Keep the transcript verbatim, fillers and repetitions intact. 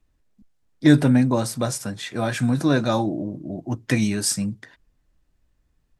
Eu também gosto bastante. Eu acho muito legal o, o, o trio, assim.